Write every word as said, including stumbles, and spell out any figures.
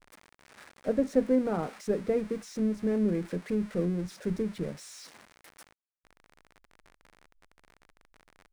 Others have remarked that Davidson's memory for people was prodigious.